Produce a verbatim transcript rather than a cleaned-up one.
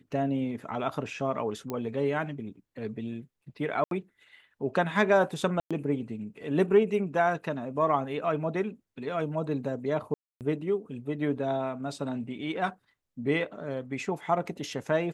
الثاني على اخر الشهر او الاسبوع اللي جاي يعني بال... بالكتير قوي. وكان حاجه تسمى ليب ريدنج. الليب ريدنج ده كان عباره عن اي اي موديل. الاي اي موديل ده بياخد فيديو، الفيديو ده مثلا دقيقه، بي... بيشوف حركه الشفايف